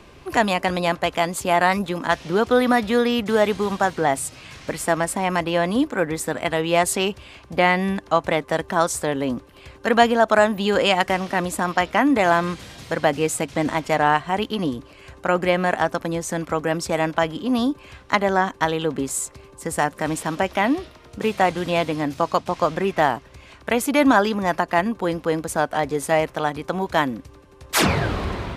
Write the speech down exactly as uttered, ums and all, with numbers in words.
Kami akan menyampaikan siaran Jumat dua puluh lima Juli dua ribu empat belas bersama saya Madioni, produser Eda Wiase, dan operator Carl Sterling. Berbagai laporan V O A akan kami sampaikan dalam berbagai segmen acara hari ini. Programmer atau penyusun program siaran pagi ini adalah Ali Lubis. Sesaat kami sampaikan berita dunia dengan pokok-pokok berita. Presiden Mali mengatakan puing-puing pesawat Aljazair telah ditemukan.